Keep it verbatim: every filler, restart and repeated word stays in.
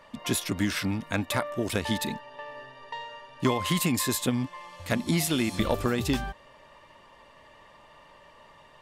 distribution and tap water heating. Your heating system can easily be operated